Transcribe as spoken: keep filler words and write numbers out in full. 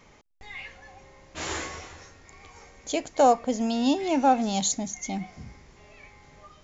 тик ток изменения во внешности